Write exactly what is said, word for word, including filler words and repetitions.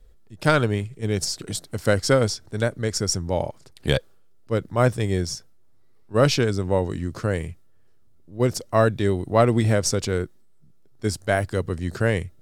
economy and it's, it affects us, then that makes us involved. Yeah. But my thing is, Russia is involved with Ukraine. What's our deal? Why do we have such a this backup of Ukraine?